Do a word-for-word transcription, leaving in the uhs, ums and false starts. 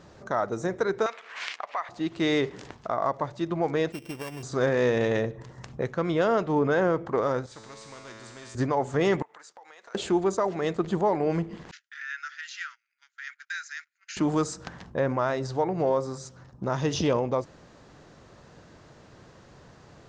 bancadas. Entretanto, a partir, que, a, a partir do momento em que vamos é, é, caminhando, né, pro, se aproximando aí dos meses de novembro, principalmente as chuvas aumentam de volume é, na região. Novembro e dezembro, chuvas é, mais volumosas na região das